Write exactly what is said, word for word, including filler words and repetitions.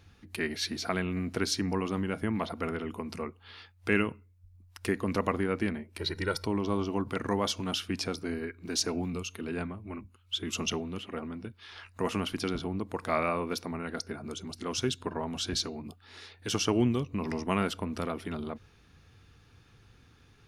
que si salen tres símbolos de admiración vas a perder el control. Pero, ¿qué contrapartida tiene? Que si tiras todos los dados de golpe robas unas fichas de, de segundos, que le llama, bueno, sí son segundos realmente, robas unas fichas de segundo por cada dado de esta manera que vas tirando. Si hemos tirado seis, pues robamos seis segundos. Esos segundos nos los van a descontar al final de la